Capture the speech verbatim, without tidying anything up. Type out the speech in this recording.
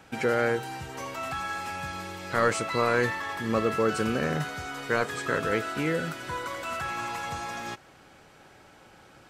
drive, power supply, motherboard's in there, graphics card right here.